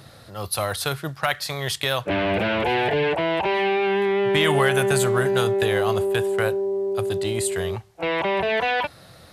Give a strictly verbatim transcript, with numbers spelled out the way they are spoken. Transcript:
notes are. So if you're practicing your scale, be aware that there's a root note there on the fifth fret of the D string.